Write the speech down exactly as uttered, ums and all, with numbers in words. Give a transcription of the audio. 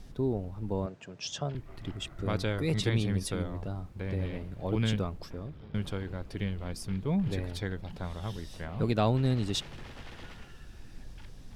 도 한번 좀 추천드리고 싶은 맞아요. 꽤 굉장히 재미있는 재밌어요. 책입니다. 네네. 네, 어렵지도 오늘, 않고요. 오늘 저희가 드릴 말씀도 이제 네. 그 책을 바탕으로 하고 있고요. 여기 나오는 이제